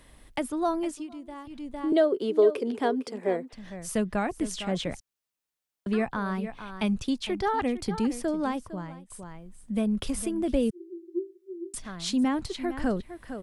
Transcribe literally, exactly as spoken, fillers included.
As long as you do that, you do that no evil no can, evil come, can to come to her. So guard so this guard treasure this of your eye, your eye and teach your and daughter, teach your daughter to do so, to do likewise. so likewise. Then kissing then the baby, she mounted, she her, mounted coat, her coat